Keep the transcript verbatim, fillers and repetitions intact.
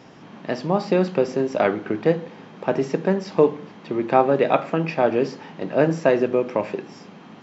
as more salespersons are recruited, participants hope to recover their upfront charges and earn sizeable profits